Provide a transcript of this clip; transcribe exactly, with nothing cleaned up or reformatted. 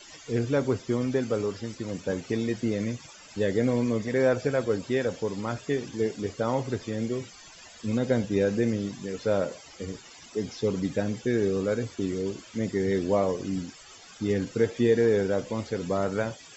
Es la cuestión del valor sentimental que él le tiene, ya que no, no quiere dársela a cualquiera, por más que le, le estaban ofreciendo una cantidad de, mi, de o sea, exorbitante de dólares, que yo me quedé wow, y, y él prefiere de verdad conservarla